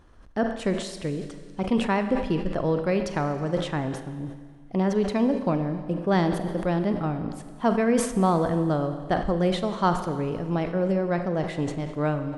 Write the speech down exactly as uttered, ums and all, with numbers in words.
Up Church Street, I contrived to peep at the old gray tower where the chimes hung, and as we turned the corner, a glance at the Brandon Arms, how very small and low that palatial hostelry of my earlier recollections had grown.